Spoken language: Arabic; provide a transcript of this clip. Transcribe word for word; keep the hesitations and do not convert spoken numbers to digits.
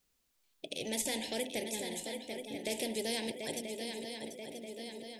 مثلا حوار الترجمة ده كان بيضيع من وقت.